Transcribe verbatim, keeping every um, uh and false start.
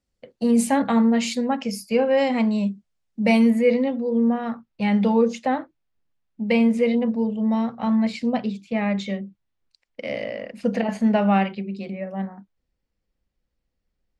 İnsan anlaşılmak istiyor ve hani benzerini bulma, yani doğuştan benzerini bulma, anlaşılma ihtiyacı e, fıtratında var gibi geliyor bana.